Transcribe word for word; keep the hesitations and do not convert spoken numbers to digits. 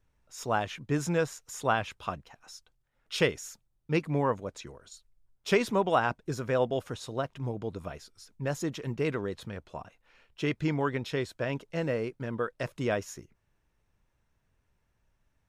slash business slash podcast. Chase, make more of what's yours. Chase mobile app is available for select mobile devices. Message and data rates may apply. J P Morgan Chase Bank, N A, member F D I C.